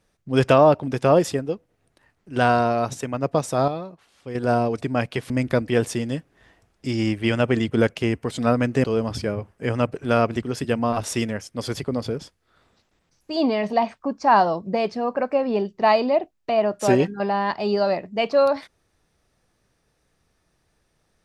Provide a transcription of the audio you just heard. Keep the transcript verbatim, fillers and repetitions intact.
Como te estaba, como te estaba diciendo, la semana pasada fue la última vez que me encanté al cine y vi una película que personalmente me gustó demasiado. Es una, la película se llama Sinners, no sé si conoces. Sinners, la he escuchado. De hecho, creo que vi el tráiler, pero todavía ¿Sí? no la he ido a ver. De hecho,